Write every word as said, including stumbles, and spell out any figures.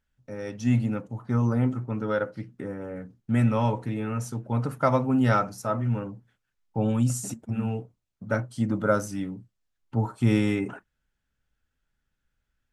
é, digna, porque eu lembro quando eu era pe- é, menor, criança, o quanto eu ficava agoniado, sabe, mano, com o ensino daqui do Brasil. Porque